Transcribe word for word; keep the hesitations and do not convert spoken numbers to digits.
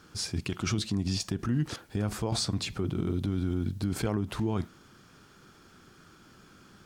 C'est quelque chose qui n'existait plus. Et à force un petit peu de, de, de, de faire le tour...